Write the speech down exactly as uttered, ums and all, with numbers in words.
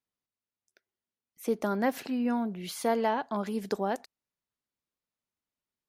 C'est un affluent du Sala en rive droite.